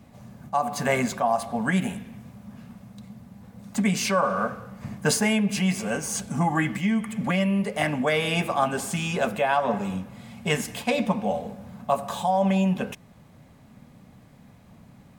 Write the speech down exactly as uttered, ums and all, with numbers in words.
of today's gospel reading. To be sure, the same Jesus who rebuked wind and wave on the Sea of Galilee is capable of calming the